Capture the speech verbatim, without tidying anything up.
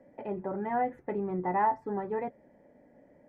el torneo experimentará su mayor